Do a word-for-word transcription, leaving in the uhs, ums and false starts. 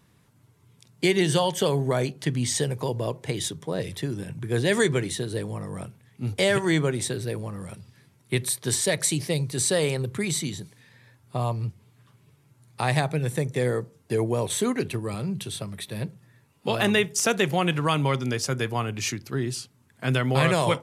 It is also right to be cynical about pace of play, too, then, because everybody says they want to run. Everybody says they want to run. It's the sexy thing to say in the preseason. Um, I happen to think they're they're well suited to run to some extent. Well, um, and they've said they've wanted to run more than they said they've wanted to shoot threes, and they're more I know. equipped